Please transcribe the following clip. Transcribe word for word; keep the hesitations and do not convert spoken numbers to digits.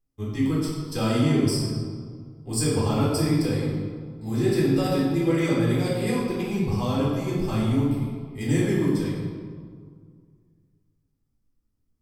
बुद्धि को च- चाहिए उसे। उसे भारत से ही चाहिए। मुझे चिंता जितनी बड़ी अमेरिका की है उतनी ही भारतीय भाइयों की। इन्हें भी कुछ चाहिए।